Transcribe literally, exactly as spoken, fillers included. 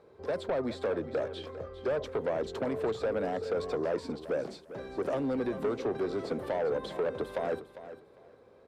That's why we started Dutch. Dutch provides twenty-four seven access to licensed vets with unlimited virtual visits and follow-ups for up to five